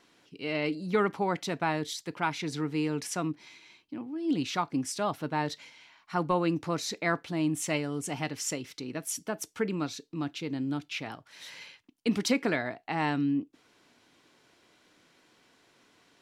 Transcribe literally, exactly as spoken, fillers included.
Uh, your report about the crashes revealed some, you know, really shocking stuff about how Boeing put airplane sales ahead of safety. That's that's pretty much much in a nutshell. In particular, um,